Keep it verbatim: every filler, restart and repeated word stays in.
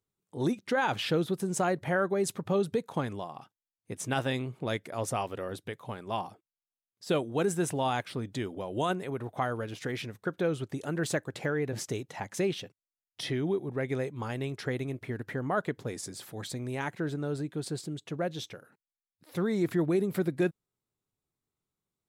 Leaked draft shows what's inside Paraguay's proposed Bitcoin law. It's nothing like El Salvador's Bitcoin law. So what does this law actually do? Well, one, it would require registration of cryptos with the Undersecretariat of State Taxation. Two, it would regulate mining, trading, and peer-to-peer marketplaces, forcing the actors in those ecosystems to register. Three, if you're waiting for the good